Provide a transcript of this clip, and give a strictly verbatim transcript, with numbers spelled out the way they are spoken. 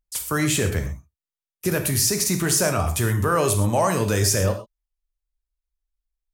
Free shipping. Get up to sixty percent off during Burrow's Memorial Day sale